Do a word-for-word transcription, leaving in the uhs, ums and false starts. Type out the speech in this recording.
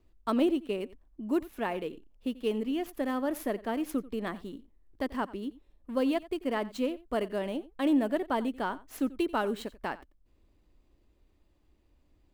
अमेरिकेत, good Friday ही केंद्रीय स्तरावर सरकारी सुट्टी नाही, तथापि, वैयक्तिक राज्ये, परगणे आणि नगरपालिका सुट्टी पाळू शकतात.